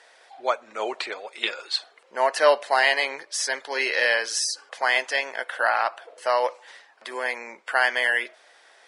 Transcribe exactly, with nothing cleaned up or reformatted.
what no-till is. No-till planting simply is planting a crop without doing primary